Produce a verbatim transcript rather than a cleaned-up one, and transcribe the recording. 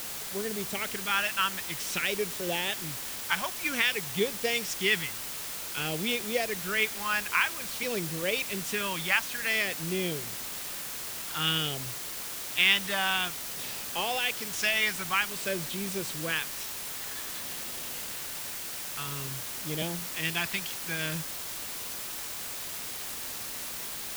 We're going to be talking about it, and I'm excited for that. And I hope you had a good Thanksgiving. Uh, we, we had a great one. I was feeling great until yesterday at noon. Um, and uh, all I can say is the Bible says Jesus wept. Um, you know, and I think the